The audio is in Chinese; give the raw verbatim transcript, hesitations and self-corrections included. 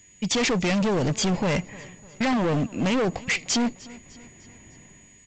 接受别人给我的机会，让我没有机